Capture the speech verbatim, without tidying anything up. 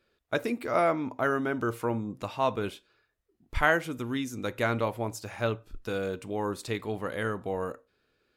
I think um, I remember from The Hobbit, part of the reason that Gandalf wants to help the dwarves take over Erebor